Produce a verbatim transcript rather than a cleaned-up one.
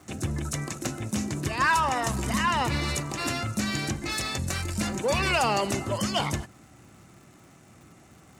Ciao, ciao. Ancora, ancora.